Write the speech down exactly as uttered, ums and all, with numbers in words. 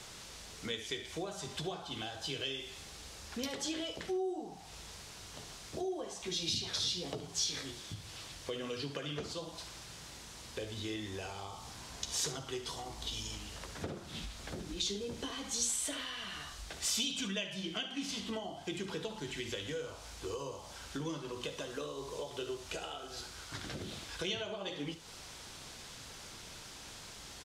Mais cette fois, c'est toi qui m'as attiré. Mais attiré où? Où est-ce que j'ai cherché à t'attirer? Voyons, ne joue pas l'innocente. La vie est là, simple et tranquille. Mais je n'ai pas dit ça. Si, tu l'as dit, implicitement. Et tu prétends que tu es ailleurs, dehors, loin de nos catalogues, hors de nos cases. Rien à voir avec le mythe.